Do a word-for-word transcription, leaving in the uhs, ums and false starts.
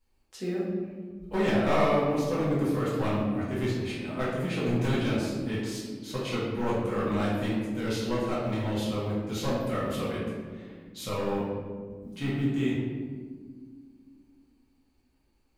Oh yeah, uh, well, starting with the first one, artificial, artificial intelligence, it's such a broad term, and I think there's a lot happening also with the subterms of it. So G P T